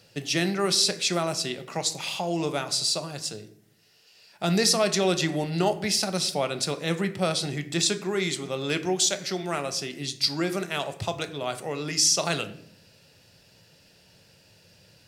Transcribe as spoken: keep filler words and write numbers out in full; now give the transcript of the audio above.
the gender of sexuality across the whole of our society. And this ideology will not be satisfied until every person who disagrees with a liberal sexual morality is driven out of public life or at least silent.